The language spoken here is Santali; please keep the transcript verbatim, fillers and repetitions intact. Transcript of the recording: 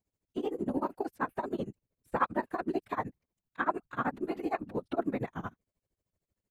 ᱤᱧ ᱱᱚᱣᱟ ᱠᱚ ᱥᱟᱛᱟᱢᱤᱧ ᱥᱟᱵ ᱨᱟᱠᱟᱵ ᱞᱮᱠᱷᱟᱱ ᱟᱢ ᱟᱫ ᱢᱮ ᱨᱮᱭᱟᱜ ᱵᱚᱛᱚᱨ ᱢᱮᱱᱟᱜᱼᱟ᱾